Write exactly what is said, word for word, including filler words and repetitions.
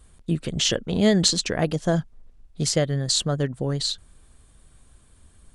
"You can shut me in, Sister Agatha," he said in a smothered voice.